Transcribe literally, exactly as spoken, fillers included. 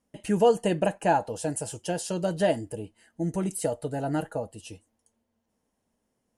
Più volte braccato, senza successo, da Gentry, un poliziotto della narcotici.